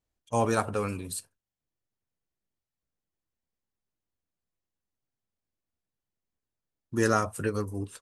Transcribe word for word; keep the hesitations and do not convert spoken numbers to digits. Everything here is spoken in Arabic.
هو بيلعب في الدوري الانجليزي. بيلعب في ليفربول.